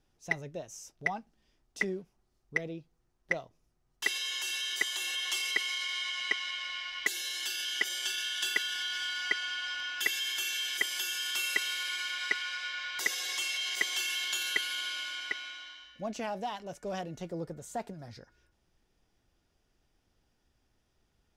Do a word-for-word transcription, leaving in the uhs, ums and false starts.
Sounds like this. One, two, ready, go. Once you have that, let's go ahead and take a look at the second measure.